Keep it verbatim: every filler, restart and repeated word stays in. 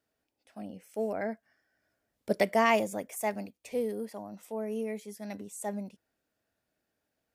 twenty-four. But the guy is like seventy-two, so in four years he's going to be seventy.